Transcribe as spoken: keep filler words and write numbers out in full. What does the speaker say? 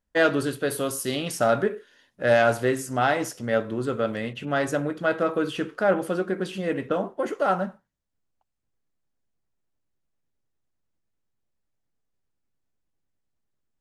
Meia dúzia de pessoas sim, sabe? É, às vezes mais que meia dúzia, obviamente, mas é muito mais pela coisa do tipo, cara, eu vou fazer o que com esse dinheiro? Então, vou ajudar, né?